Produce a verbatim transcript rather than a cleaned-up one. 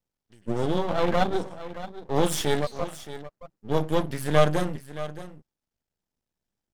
Yo, hayır abi. Oğuz şeyler, Oğuz şeyler. Yok yok, dizilerden dizilerden